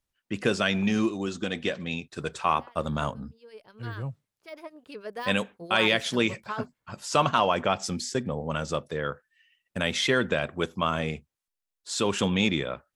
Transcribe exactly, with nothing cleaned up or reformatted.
because I knew it was going to get me to the top of the mountain. There you go. And it, I actually, somehow I got some signal when I was up there, and I shared that with my social media.